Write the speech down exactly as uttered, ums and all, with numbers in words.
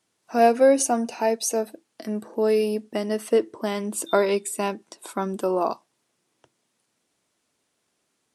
However, some types of employee benefit plans are exempt from the law.